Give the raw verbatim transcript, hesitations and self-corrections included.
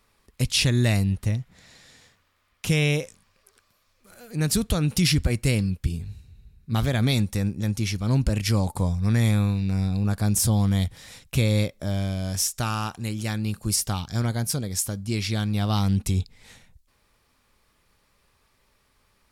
eccellente che innanzitutto anticipa i tempi, ma veramente li anticipa, non per gioco. Non è una, una canzone che uh, sta negli anni in cui sta, è una canzone che sta dieci anni avanti.